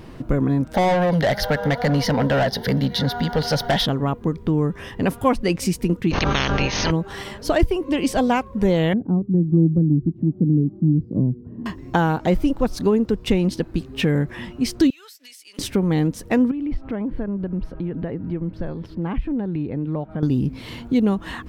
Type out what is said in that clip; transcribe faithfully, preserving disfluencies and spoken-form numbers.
Permanent Forum, the expert mechanism on the rights of indigenous peoples, the special rapporteur, and of course the existing treaty mandates. So I think there is a lot there out there globally which we can make use of. Uh, I think what's going to change the picture is to use these instruments and really strengthen them, themselves nationally and locally. You know,